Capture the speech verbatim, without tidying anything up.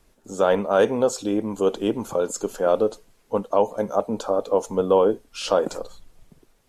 Sein eigenes Leben wird ebenfalls gefährdet und auch ein Attentat auf Malloy scheitert.